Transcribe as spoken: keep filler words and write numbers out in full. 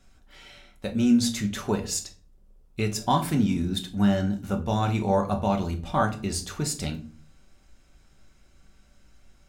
that means to twist. It's often used when the body or a bodily part is twisting.